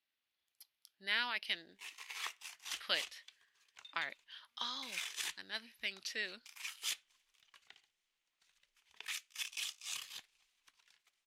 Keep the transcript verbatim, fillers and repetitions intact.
now I can put art. Oh, another thing too.